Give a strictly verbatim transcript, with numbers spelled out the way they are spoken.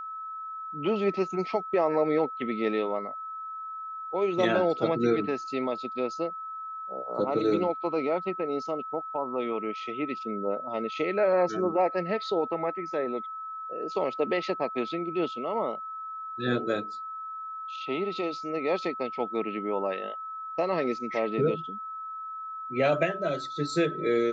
düz vitesin çok bir anlamı yok gibi geliyor bana. O yüzden ben Yani otomatik katılıyorum. vitesçiyim açıkçası. Ee, Hani bir Katılıyorum. noktada gerçekten insanı çok fazla yoruyor şehir içinde. Hani şehirler arasında Evet. zaten hepsi otomatik sayılır. Ee, sonuçta beşe takıyorsun gidiyorsun ama e, Evet. Evet. şehir içerisinde gerçekten çok yorucu bir olay ya. Sen hangisini tercih ediyorsun? Ya ben de açıkçası